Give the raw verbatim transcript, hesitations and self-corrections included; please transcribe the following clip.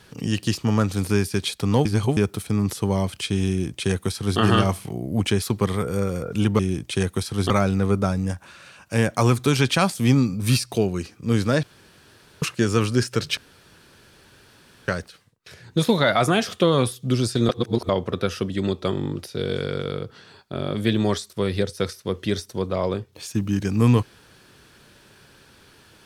якийсь момент, він, здається, чи то нову я то фінансував, чи, чи якось розділяв ага. участь суперліберальне, чи якось роздільне видання. Але в той же час він військовий. Ну, і знаєш, пушки завжди стирчать. Ну, слухай, а знаєш, хто дуже сильно блокав про те, щоб йому там це вельможство, герцогство, пірство дали? В Сибірі. Ну-ну.